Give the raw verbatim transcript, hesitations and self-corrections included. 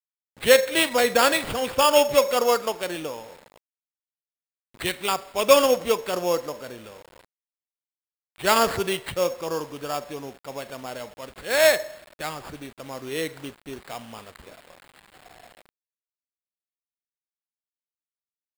જેટલી વૈધાનિક સંસ્થાનો ઉપયોગ કરવો એટલો કરી લો, જેટલા પદોનો ઉપયોગ કરવો એટલો કરી લો. જ્યાં સુધી છ કરોડ ગુજરાતીઓનું કવચ અમારા ઉપર છે ત્યાં સુધી તમારું એક બી તીર કામમાં નથી આવવાનું.